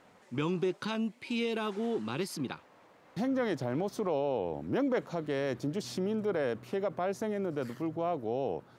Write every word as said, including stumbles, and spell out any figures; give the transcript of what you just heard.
명백한 피해라고 말했습니다. 행정의 잘못으로 명백하게 진주 시민들의 피해가 발생했는데도 불구하고